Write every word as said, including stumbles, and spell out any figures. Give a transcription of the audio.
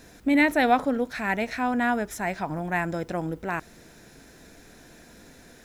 ไม่แน่ใจว่าคุณลูกค้าได้เข้าหน้าเว็บไซต์ของโรงแรมโดยตรงหรือเปล่า